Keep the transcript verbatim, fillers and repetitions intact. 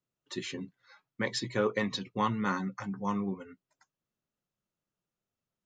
Mexico entered one man and one woman.